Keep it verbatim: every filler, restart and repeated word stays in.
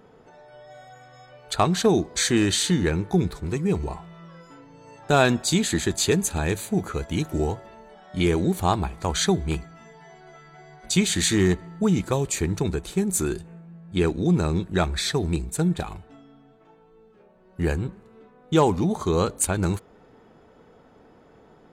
长寿是世人共同的愿望，但即使是钱财富可敌国，也无法买到寿命；即使是位高权重的天子，也无能让寿命增长。人要如何才能